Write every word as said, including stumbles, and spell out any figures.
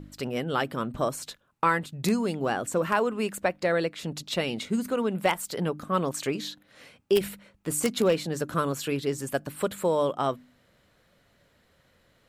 in, like An Post, aren't doing well. So how would we expect dereliction to change? Who's going to invest in O'Connell Street if the situation is O'Connell Street is, is that the footfall of